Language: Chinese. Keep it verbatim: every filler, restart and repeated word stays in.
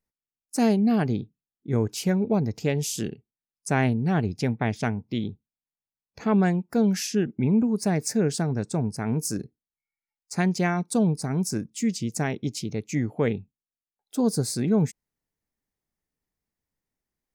在那里有千万的天使在那里敬拜上帝，他们更是名录在册上的众长子，参加众长子聚集在一起的聚会。作者使用